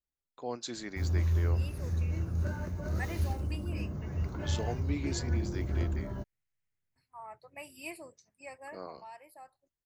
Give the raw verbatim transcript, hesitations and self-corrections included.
कौन सी सीरीज देख रही हो? यही सोच रही हूँ। अरे ज़ॉम्बी ही देख रही थी। ज़ॉम्बी की सीरीज देख रही थी? हाँ तो मैं ये सोच रही थी अगर हाँ। हमारे साथ कुछ